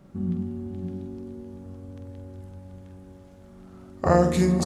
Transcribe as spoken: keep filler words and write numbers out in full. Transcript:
I can